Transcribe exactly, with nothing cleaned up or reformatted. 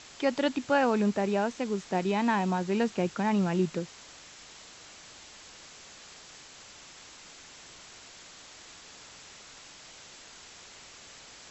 ¿Qué otro tipo de voluntariados te gustarían además de los que hay con animalitos?